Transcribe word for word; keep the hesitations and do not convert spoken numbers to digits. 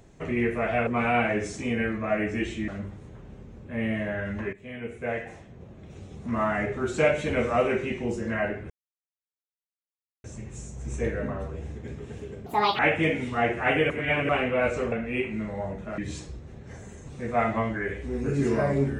If I have my eyes seeing everybody's issue, and it can affect my perception of other people's inadequacies, to say that mildly. So like, I can, like, I get a magnifying glass over and eat in a long time if I'm hungry for too long.